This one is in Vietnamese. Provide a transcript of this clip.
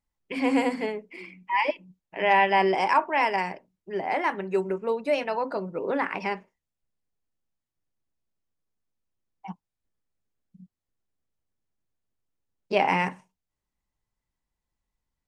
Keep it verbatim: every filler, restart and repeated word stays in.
Đấy, là, là lễ ốc ra là lễ là mình dùng được luôn chứ em đâu có cần rửa lại ha. Dạ.